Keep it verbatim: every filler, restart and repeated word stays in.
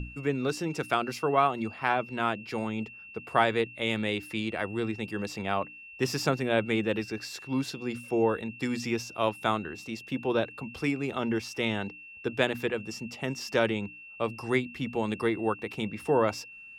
you've been listening to Founders for a while and you have not joined the private A M A feed, I really think you're missing out. This is something that I've made that is exclusively for enthusiasts of founders, these people that completely understand the benefit of this intense studying of great people and the great work that came before us.